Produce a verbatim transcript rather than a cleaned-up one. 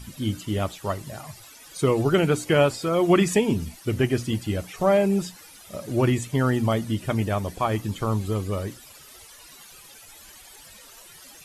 E T Fs right now. So we're going to discuss uh, what he's seen, the biggest E T F trends, uh, what he's hearing might be coming down the pike in terms of uh,